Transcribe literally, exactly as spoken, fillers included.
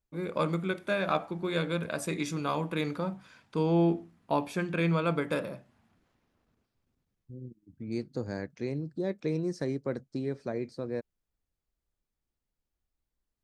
और मेरे को लगता है आपको कोई अगर ऐसे इशू ना हो ट्रेन का, तो ऑप्शन ट्रेन वाला बेटर है। हम्म, ये तो है, ट्रेन या ट्रेन ही सही पड़ती है, फ्लाइट्स वगैरह